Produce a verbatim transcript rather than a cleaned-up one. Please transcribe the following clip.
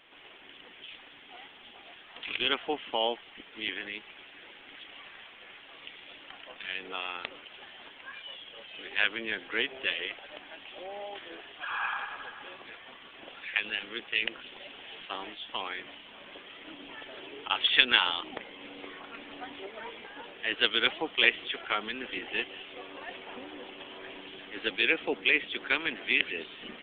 Beautiful fall evening, and uh, we're having a great day, and everything sounds fine up to now. It's a beautiful place to come and visit. It's a beautiful place to come and visit.